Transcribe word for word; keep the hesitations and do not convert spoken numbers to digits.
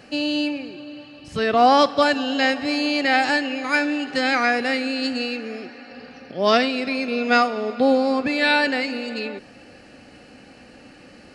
صراط الذين أنعمت عليهم غير المغضوب عليهم